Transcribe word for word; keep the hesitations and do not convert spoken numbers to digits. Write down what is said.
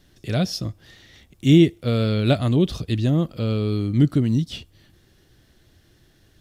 hélas. Et euh, là, un autre, eh bien, euh, me communique